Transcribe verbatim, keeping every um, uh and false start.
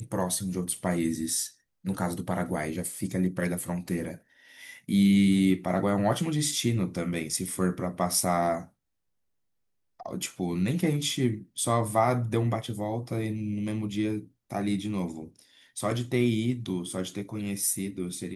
próximo de outros países. No caso do Paraguai, já fica ali perto da fronteira. E Paraguai é um ótimo destino também, se for para passar, tipo, nem que a gente só vá, dê um bate-volta e no mesmo dia tá ali de novo. Só de ter ido, só de ter conhecido, seria